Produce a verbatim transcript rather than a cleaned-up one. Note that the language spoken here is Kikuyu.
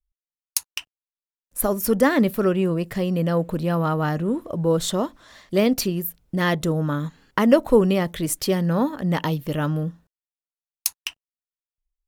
South Sudan nĩ bũrũri ũĩkaine na ũkũria wa waru, mboco, lentils na ndũma. Andũ kũu nĩ Akristiano na Aithĩramu.